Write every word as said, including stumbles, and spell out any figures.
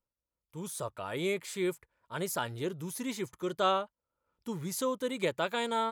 तूं सकाळीं एक शिफ्ट आनी सांजेर दुसरी शिफ्ट करता? तूं विसव तरी घेता काय ना?